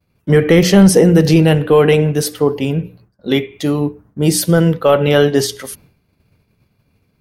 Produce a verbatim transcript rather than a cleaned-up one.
Mutations in the gene encoding this protein lead to Meesmann corneal dystrophy.